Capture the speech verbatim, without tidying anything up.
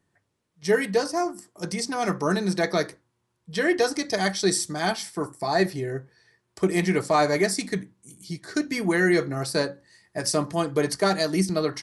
Jerry does have a decent amount of burn in his deck. Like, Jerry does get to actually smash for five here, put Andrew to five. I guess he could he could be wary of Narset at some point, but it's got at least another